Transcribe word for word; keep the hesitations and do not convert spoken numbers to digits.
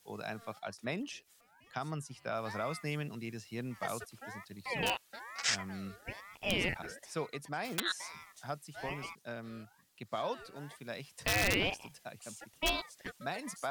oder einfach als Mensch kann man sich da was rausnehmen und jedes Hirn baut sich das natürlich so, ähm, wie es passt. So, jetzt meins hat sich folgendes ähm, gebaut und vielleicht... Meins